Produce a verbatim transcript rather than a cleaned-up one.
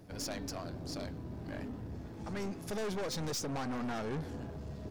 at the same time. So, yeah. I mean, for those watching this that might not know,